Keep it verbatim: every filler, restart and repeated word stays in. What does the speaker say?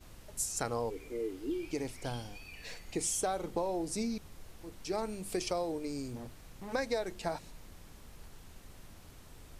سنایی گرفتند که سربازی و جان فشانیم مگر که